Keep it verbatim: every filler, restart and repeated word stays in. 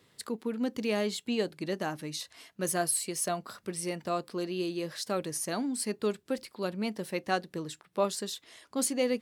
por materiais biodegradáveis, mas a associação que representa a hotelaria e a restauração, um setor particularmente afetado pelas propostas, considera